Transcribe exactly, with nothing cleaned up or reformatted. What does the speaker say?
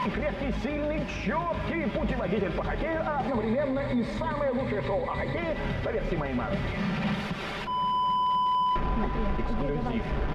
Крепкий, сильный, четкий путеводитель по хоккею, а одновременно и самое лучшее шоу о хоккее по версии моей мамы. Эксклюзив.